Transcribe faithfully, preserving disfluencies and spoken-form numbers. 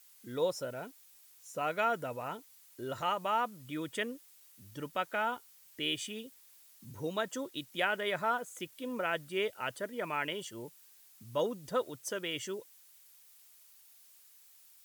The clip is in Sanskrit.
लोसर, सागादवा, ल्हाबाब्ड्यूचेन्, द्रुपका, तेशी, भुमचु इत्यादयः सिक्किम् राज्ये आचर्यमाणेषु बौद्ध उत्सवेषु